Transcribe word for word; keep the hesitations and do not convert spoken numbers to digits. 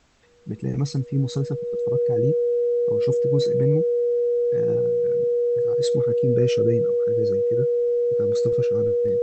بتلاقي مثلا في مسلسل كنت اتفرجت عليه او شفت جزء منه، آه، بتاع اسمه حكيم باشا باين او حاجه زي كده، بتاع مصطفى شعبان.